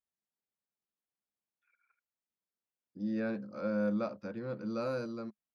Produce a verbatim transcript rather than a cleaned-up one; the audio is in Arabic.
يعني آآ لأ تقريبًا لا لم